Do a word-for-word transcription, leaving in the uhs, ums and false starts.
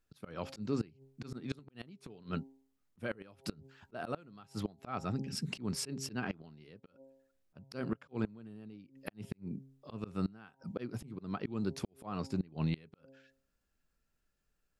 very often, does he? He doesn't, he doesn't win any tournament very often, let alone a Masters one thousand. I think, I think he won Cincinnati one year, but I don't recall him winning any anything other than that. I think he won the, he won the Tour Finals, didn't he, one year? But